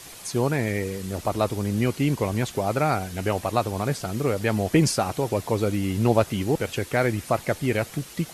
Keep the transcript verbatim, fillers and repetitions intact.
Ne ho parlato con il mio team, con la mia squadra, ne abbiamo parlato con Alessandro e abbiamo pensato a qualcosa di innovativo per cercare di far capire a tutti